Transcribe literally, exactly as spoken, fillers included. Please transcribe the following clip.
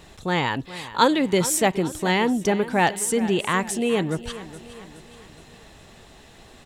plan. plan. Under this Under second this plan, second Democrats Cindy Axne and Republicans